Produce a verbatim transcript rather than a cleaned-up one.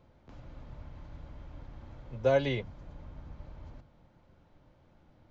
дали